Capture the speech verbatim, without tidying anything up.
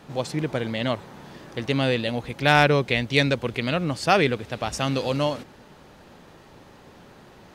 posible para el menor. El tema del lenguaje claro, que entienda, porque el menor no sabe lo que está pasando o no...